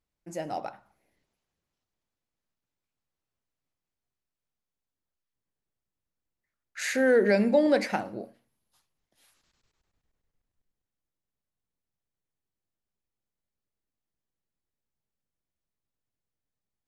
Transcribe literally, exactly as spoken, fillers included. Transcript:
见到吧？是人工的产物。